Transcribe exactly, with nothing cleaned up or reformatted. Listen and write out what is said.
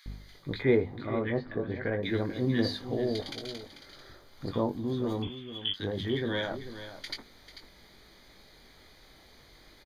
Okay, now next step is trying to get them in this hole without losing them. So I do the wrap.